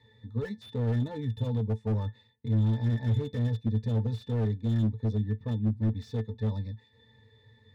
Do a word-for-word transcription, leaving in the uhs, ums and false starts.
Great story. I know you've told it before. You know, I, I hate to ask you to tell this story again because of your problem. You may be sick of telling it.